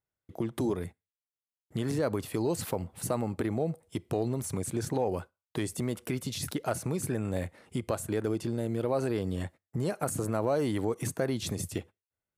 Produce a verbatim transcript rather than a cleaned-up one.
культуры. Нельзя быть философом в самом прямом и полном смысле слова, то есть иметь критически осмысленное и последовательное мировоззрение, не осознавая его историчности.